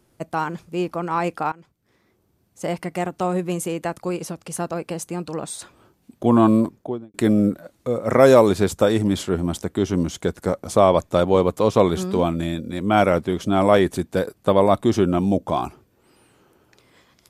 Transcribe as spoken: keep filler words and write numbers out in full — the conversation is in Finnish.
viikon aikaan. Se ehkä kertoo hyvin siitä, että kuinka isot kisat oikeasti on tulossa. Kun on kuitenkin rajallisesta ihmisryhmästä kysymys, ketkä saavat tai voivat osallistua, mm. niin, niin määräytyykö nämä lajit sitten tavallaan kysynnän mukaan?